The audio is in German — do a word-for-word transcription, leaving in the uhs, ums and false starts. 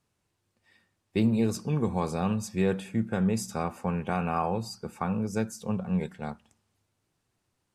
Wegen ihres Ungehorsams wird Hypermestra von Danaos gefangen gesetzt und angeklagt.